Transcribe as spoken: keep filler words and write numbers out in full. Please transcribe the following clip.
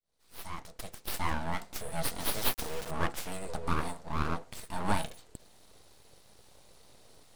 That character is assisted watching the mind walks away.